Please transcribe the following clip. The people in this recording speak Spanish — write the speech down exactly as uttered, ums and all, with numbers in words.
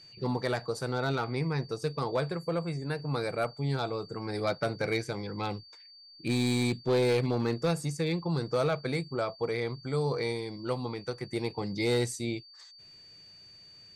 Y como que las cosas no eran las mismas. Entonces, cuando Walter fue a la oficina, como a agarrar puños al otro, me dio bastante risa, mi hermano. Y pues momentos así se ven como en toda la película. Por ejemplo, em, los momentos que tiene con Jesse,